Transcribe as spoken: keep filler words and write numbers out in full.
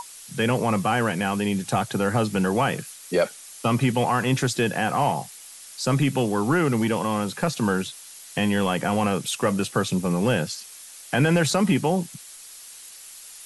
they don't want to buy right now. They need to talk to their husband or wife. Yep. Some people aren't interested at all. Some people were rude and we don't know them as customers. And you're like, I want to scrub this person from the list. And then there's some people